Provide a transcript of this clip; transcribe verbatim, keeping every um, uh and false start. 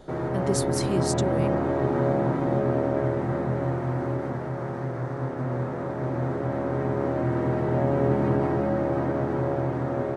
and this was his doing.